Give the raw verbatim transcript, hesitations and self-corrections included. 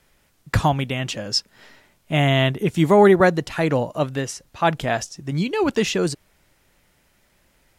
Call Me Danchez. And if you've already read the title of this podcast, then you know what this show's